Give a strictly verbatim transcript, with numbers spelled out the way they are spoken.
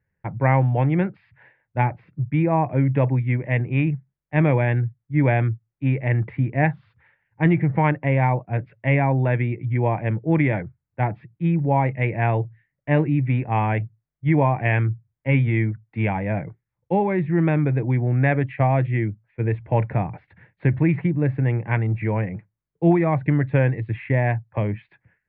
at Brown Monuments. That's B R O W N E M O N U M E N T S. And you can find Eyal at Eyal Levi U R M Audio. That's E Y A L L E V I U R M A U D I O. Always remember that we will never charge you for this podcast, so please keep listening and enjoying. All we ask in return is a share, post,